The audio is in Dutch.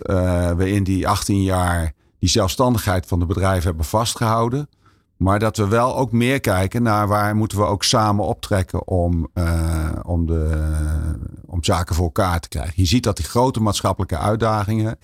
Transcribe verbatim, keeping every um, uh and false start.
uh, we in die achttien jaar die zelfstandigheid van de bedrijven hebben vastgehouden. Maar dat we wel ook meer kijken naar waar moeten we ook samen optrekken om, uh, om, de, om zaken voor elkaar te krijgen. Je ziet dat die grote maatschappelijke uitdagingen